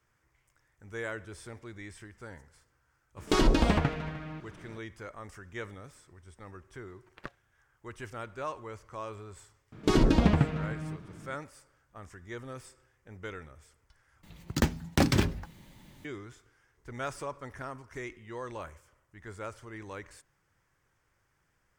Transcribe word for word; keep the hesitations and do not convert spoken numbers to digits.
And they are just simply these three things. Offense, which can lead to unforgiveness, which is number two, which if not dealt with causes bitterness, right? So it's offense, unforgiveness, and bitterness. Use to mess up and complicate your life, because that's what he likes.